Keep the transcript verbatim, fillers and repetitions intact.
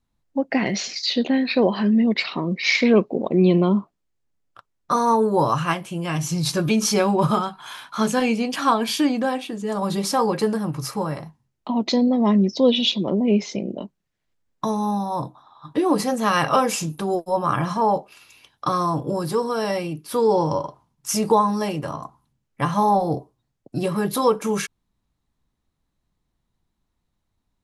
我感兴趣，但是我还没有尝试过。你呢？嗯，我还挺感兴趣的，并且我好像已经尝试一段时间了，我觉得效果真的很不错诶。哦，真的吗？你做的是什么类型的？哦，因为我现在才二十多嘛，然后，嗯，我就会做激光类的，然后也会做注射。